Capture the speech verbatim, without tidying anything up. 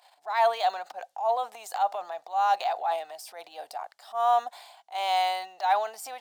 Riley. I'm going to put all of these up on my blog at y m s radio dot com, and I want to see what